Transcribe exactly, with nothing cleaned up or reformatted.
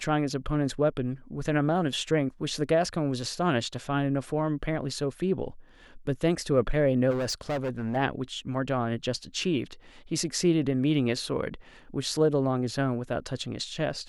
trying his opponent's weapon with an amount of strength which the Gascon was astonished to find in a form apparently so feeble. But thanks to a parry no less clever than that which Mordaunt had just achieved, he succeeded in meeting his sword, which slid along his own without touching his chest.